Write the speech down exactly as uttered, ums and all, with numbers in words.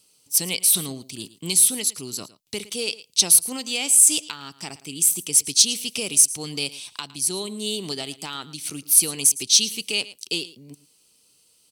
sono utili, nessuno escluso, perché ciascuno di essi ha caratteristiche specifiche, risponde a bisogni, modalità di fruizione specifiche e